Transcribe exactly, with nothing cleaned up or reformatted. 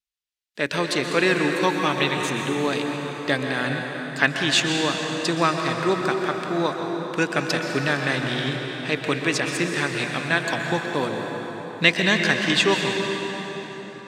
แต่เท่าเจ็ดก็ได้รู้ข้อความในหนังสือด้วยดังนั้นขันทีชั่วจึงวางแผนร่วมกับพรรคพวกเพื่อกำจัดขุนนางนายนี้ให้พ้นไปจากเส้นทางแห่งอำนาจของพวกตนในคณะขันทีชั่วของ